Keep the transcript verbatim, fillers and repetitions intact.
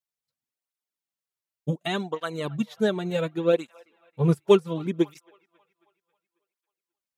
У М была необычная манера говорить. Он использовал либо